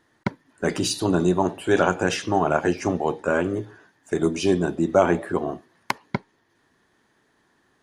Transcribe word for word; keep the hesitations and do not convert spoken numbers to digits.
La question d'un éventuel rattachement à la région Bretagne fait l'objet d'un débat récurrent.